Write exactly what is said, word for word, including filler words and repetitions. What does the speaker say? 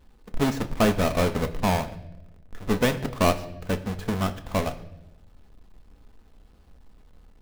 a piece of paper over the pie to prevent the crust taking too much colour.